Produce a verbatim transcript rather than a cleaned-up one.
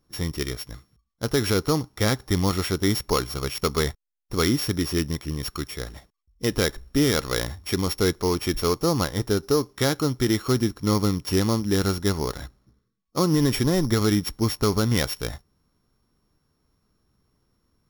интересным, а также о том, как ты можешь это использовать, чтобы твои собеседники не скучали. Итак, первое, чему стоит поучиться у Тома, это то, как он переходит к новым темам для разговора. Он не начинает говорить с пустого места.